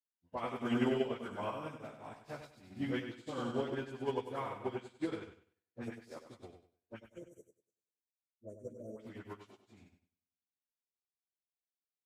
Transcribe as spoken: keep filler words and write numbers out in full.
By the renewal of your mind, that by testing, you may discern what is the will of God, what is good and acceptable and perfect. Now, verse fourteen.